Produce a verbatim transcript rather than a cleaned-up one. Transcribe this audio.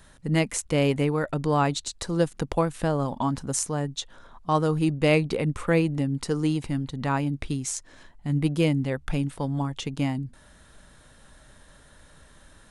The next day they were obliged to lift the poor fellow onto the sledge, although he begged and prayed them to leave him to die in peace and begin their painful march again.